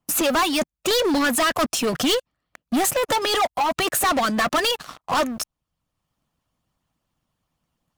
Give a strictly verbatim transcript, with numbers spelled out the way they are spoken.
सेवा यति मजाको थियो कि यसले त मेरो अपेक्षा भन्दा पनि अझ